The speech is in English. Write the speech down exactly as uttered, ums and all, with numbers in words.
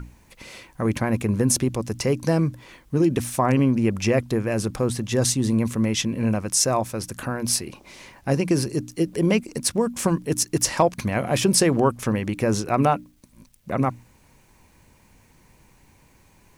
Are we trying to convince people to take them? Really defining the objective as opposed to just using information in and of itself as the currency. I think is it it, it make it's worked for it's it's helped me. I, I shouldn't say worked for me because I'm not I'm not